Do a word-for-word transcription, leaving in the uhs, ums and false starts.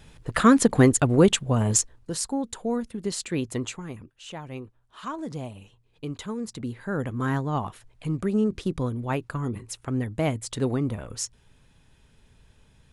the consequence of which was the school tore through the streets in triumph, shouting, "Holiday!" in tones to be heard a mile off, and bringing people in white garments from their beds to the windows.